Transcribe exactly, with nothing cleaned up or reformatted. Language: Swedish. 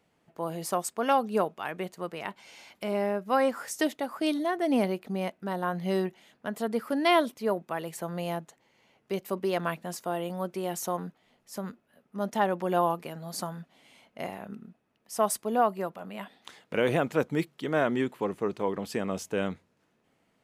på hur S A S-bolag jobbar, B två B. Eh, vad är största skillnaden, Erik, med, mellan hur man traditionellt jobbar liksom med B två B-marknadsföring och det som, som Monterobolagen och som eh, S A S-bolag jobbar med? Men det har ju hänt rätt mycket med mjukvaruföretag de senaste